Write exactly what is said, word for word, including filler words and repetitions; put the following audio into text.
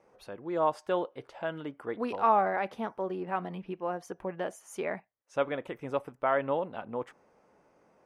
episode. We are still eternally grateful. We are. I can't believe how many people have supported us this year. So we're going to kick things off with Barry Norton at Norton.